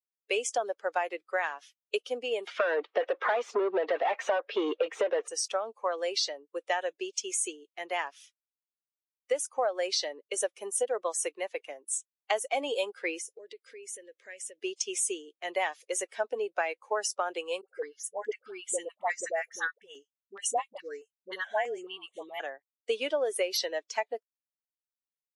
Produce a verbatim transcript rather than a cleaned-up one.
Based on the provided graph, it can be inferred that the price movement of X R P exhibits a strong correlation with that of B T C and F. This correlation is of considerable significance, as any increase or decrease in the price of B T C and F is accompanied by a corresponding increase or decrease in the price of X R P, respectively, in a highly meaningful manner. The utilization of technical